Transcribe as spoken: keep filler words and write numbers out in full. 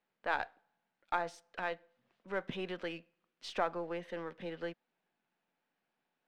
that I, I repeatedly struggle with and repeatedly